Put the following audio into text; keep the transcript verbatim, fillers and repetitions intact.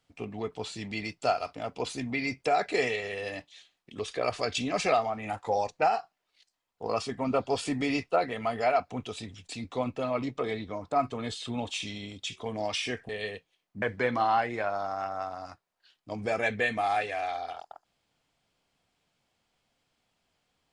due possibilità. La prima possibilità è che lo scarafaggino c'è la manina corta, o la seconda possibilità che magari appunto si, si incontrano lì perché dicono tanto nessuno ci, ci conosce, che verrebbe mai a, non verrebbe mai a,